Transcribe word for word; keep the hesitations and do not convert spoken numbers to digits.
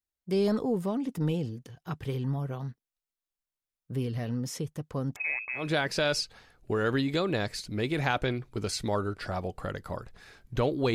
Det är en ovanligt mild aprilmorgon. Wilhelm sitter på en lounge access. Wherever you go next, make it happen with a Smarter travel credit card. Don't wait.